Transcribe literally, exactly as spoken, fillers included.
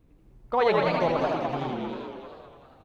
ก็ยังเป็นตัวปกติดี